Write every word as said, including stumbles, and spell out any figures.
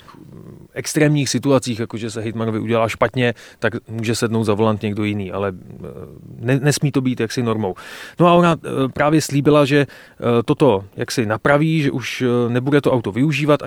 extrémních situacích, jakože se hejtmanovi udělá špatně, tak může sednout za volant někdo jiný, ale ne, nesmí to být jaksi normou. No a ona právě slíbila, že toto jaksi napraví, že už nebude to auto využívat